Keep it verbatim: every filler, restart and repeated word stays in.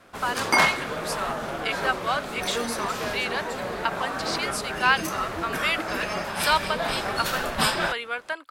पारंपरिक रूपसँ एकटा बौद्ध भिक्षुसँ प्रेरित आ पंचशील स्वीकार कऽ अम्बेडकर सपत्नीक अपन ध्यान परिवर्तन